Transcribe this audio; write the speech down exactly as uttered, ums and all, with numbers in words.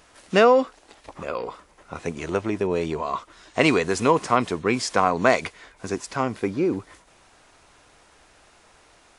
No? No. I think you're lovely the way you are. Anyway, there's no time to restyle Meg, as it's time for you